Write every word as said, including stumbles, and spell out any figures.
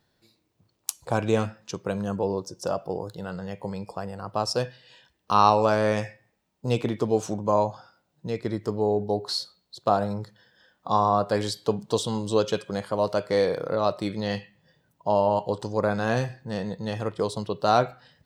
kardia, čo pre mňa bolo cca pol hodina na nejakom incline na páse, ale niekedy to bol futbal, niekedy to bol box, sparring, a, takže to, to som z začiatku nechával také relatívne o, otvorené, ne, nehrotil som to tak.